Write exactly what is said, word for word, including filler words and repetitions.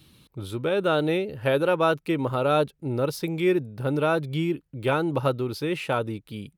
ज़ुबैदा ने हैदराबाद के महाराज नरसिंगिर धनराजगीर ज्ञान बहादुर से शादी की।